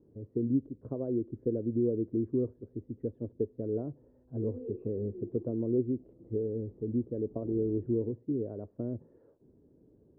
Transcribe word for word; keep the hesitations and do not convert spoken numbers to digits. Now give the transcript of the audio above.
C'est lui qui travaille et qui fait la vidéo avec les joueurs sur ces situations spéciales-là. Alors c'est totalement logique. C'est lui qui allait parler aux joueurs aussi. Et à la fin,